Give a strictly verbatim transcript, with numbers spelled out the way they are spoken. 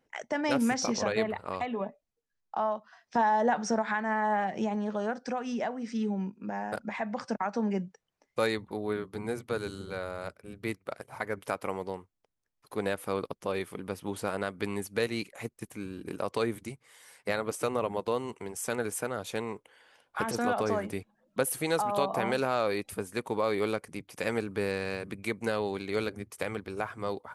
تمام نفس ماشية بتاعت شغالة قريبة اه. حلوة. اه. فلا بصراحة أنا يعني غيرت رأيي قوي فيهم، ب- بحب اختراعاتهم جدا. طيب وبالنسبة لل... للبيت بقى، الحاجات بتاعت رمضان، الكنافة والقطايف والبسبوسة. أنا بالنسبة لي حتة ال- القطايف دي، يعني أنا بستنى رمضان من السنة للسنة عشان حتة عشان القطايف القطايف. دي. بس في ناس بتقعد اه اه. تعملها يتفزلكوا بقى ويقولك دي بتتعمل ب... بالجبنة، واللي يقولك دي بتتعمل باللحمة،